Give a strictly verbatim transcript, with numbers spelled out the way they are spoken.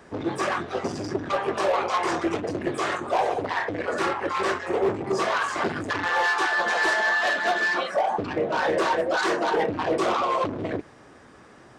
Bye bye bye bye bye bye.